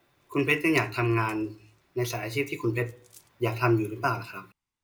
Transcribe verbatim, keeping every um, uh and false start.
คุณเพชรยังอยากทำงานในสายอาชีพที่คุณเพชรอยากทำอยู่หรือเปล่าครับ